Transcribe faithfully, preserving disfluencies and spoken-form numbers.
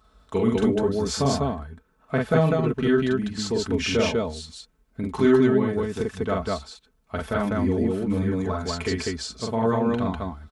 Going towards the side, I found what appeared to be silken shelves, and clearing away the thick dust, I found the old familiar glass case of our own time.